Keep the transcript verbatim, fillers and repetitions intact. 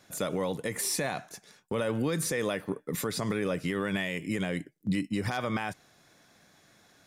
that world, except what I would say, like for somebody like you, Renee, you know, you, you have a master